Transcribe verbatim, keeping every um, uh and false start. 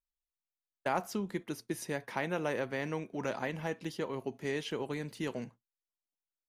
Dazu gibt es bisher keinerlei Erwähnung oder einheitliche europäische Orientierung.